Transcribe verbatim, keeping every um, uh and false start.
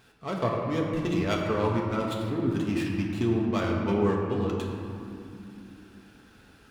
I thought it would be a pity after all he passed through that he should be killed by a bow or bullet.